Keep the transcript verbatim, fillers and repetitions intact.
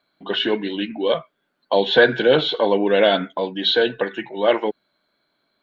Educació bilingüe, els centres elaboraran el disseny particular del currículum.